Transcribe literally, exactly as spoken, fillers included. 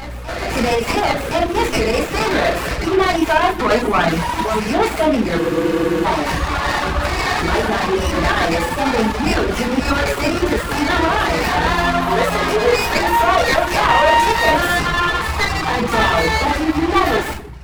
Today's hits and yesterday's favorites. P ninety-five point one. While you're spending your life, Light ninety-nine is sending you to New York City to see them live. Listen to this inside your car tickets. I doubt that you've never